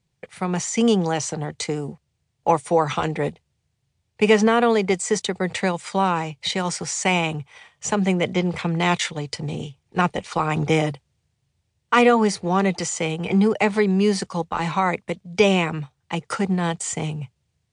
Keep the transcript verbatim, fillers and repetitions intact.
from a singing lesson or two, or four hundred. Because not only did Sister Bertrille fly, she also sang, something that didn't come naturally to me, not that flying did. I'd always wanted to sing and knew every musical by heart, but damn, I could not sing.